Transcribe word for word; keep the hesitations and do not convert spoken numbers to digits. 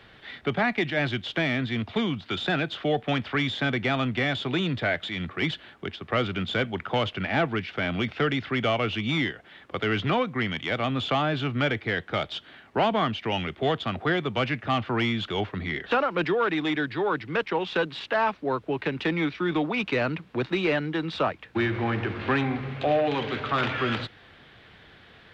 The package as it stands includes the Senate's four point three cent a gallon gasoline tax increase, which the president said would cost an average family thirty-three dollars a year. But there is no agreement yet on the size of Medicare cuts. Rob Armstrong reports on where the budget conferees go from here. Senate Majority Leader George Mitchell said staff work will continue through the weekend with the end in sight. We are going to bring all of the conference